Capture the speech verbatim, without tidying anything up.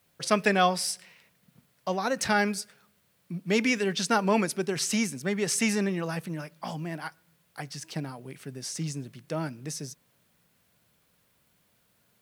or something else, a lot of times, maybe they're just not moments, but they're seasons. Maybe a season in your life and you're like, oh man, I, I just cannot wait for this season to be done. This is